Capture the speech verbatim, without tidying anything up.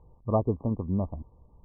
but I could think of nothing.